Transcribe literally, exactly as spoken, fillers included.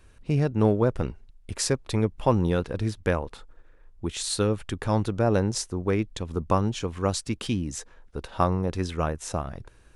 He had no weapon, excepting a poniard at his belt, which served to counterbalance the weight of the bunch of rusty keys that hung at his right side.